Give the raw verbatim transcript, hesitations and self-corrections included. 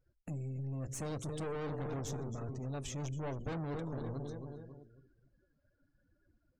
מייצר את אותו אור גדול שדיברתי עליו, שיש בו הרבה מאוד קולות,